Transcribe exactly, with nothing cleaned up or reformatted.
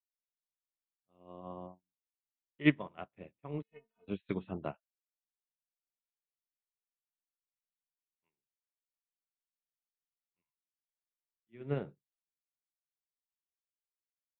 어 일 번 앞에 평생 갓을 쓰고 산다. 이유는